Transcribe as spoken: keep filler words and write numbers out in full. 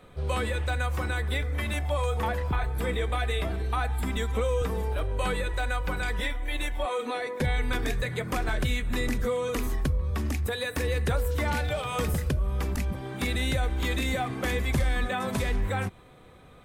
Boy, you turn up and give me the pose. Hot, hot with your body, hot with your clothes. The boy, you turn up and give me the pose. My girl, let me take you for the evening cruise. Tell you say you just can't lose. Giddy up, giddy up, baby girl, don't get confused.